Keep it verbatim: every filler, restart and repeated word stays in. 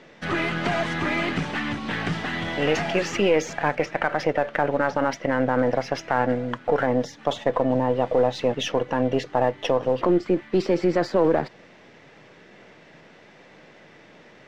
L'Esquirsi és aquesta capacitat que algunes dones tenen de mentre estan corrents pots fer com una ejaculació i surten disparats xorros. Com si et pixessis a sobre.